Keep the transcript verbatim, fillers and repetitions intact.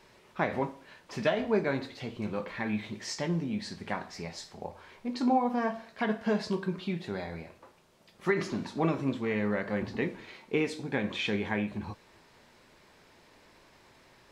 Hi everyone, today we're going to be taking a look how you can extend the use of the Galaxy S four into more of a kind of personal computer area. For instance, one of the things we're uh, going to do is we're going to show you how you can hook